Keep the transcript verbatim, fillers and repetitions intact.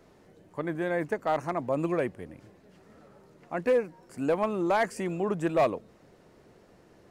కొన్ని దినాలు అయితే కార్ఖానా బంద్ కూడా అయిపోయినాయి. అంటే లెవెన్ ల్యాక్స్ ఈ మూడు జిల్లాలో